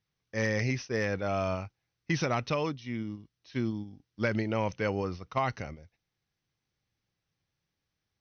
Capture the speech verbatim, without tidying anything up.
and he said, uh, he said, I told you to let me know if there was a car coming.